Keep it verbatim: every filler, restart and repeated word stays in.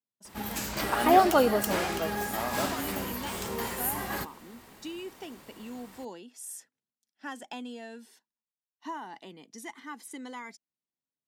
하얀 거 입어서 그런 거 있어. Do you think that your voice has any of her in it? Does it have similarity?